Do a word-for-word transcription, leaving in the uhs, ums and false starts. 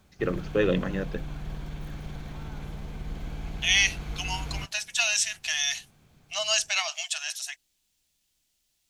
siquiera me despega, imagínate. Eh, como, como te he escuchado decir que no, no esperabas mucho de estos